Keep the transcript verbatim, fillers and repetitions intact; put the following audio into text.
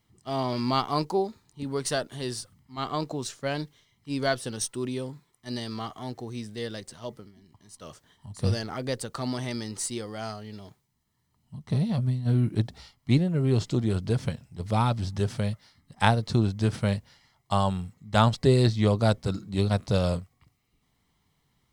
Um, my uncle, he works at his, my uncle's friend, he raps in a studio, and then my uncle, he's there, like, to help him and, and stuff. Okay. So then I get to come with him and see around, you know. Okay, I mean, it, being in a real studio is different. The vibe is different. The attitude is different. Um, downstairs, y'all got the, you got the,